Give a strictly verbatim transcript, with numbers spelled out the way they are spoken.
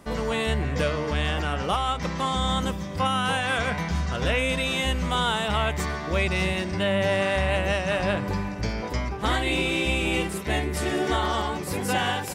The window and a log upon the fire, a lady in my heart's waiting there. Honey, it's been too long since I've